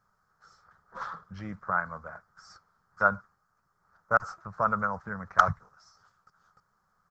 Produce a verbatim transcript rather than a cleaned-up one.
g prime of x. That, that's the fundamental theorem of calculus.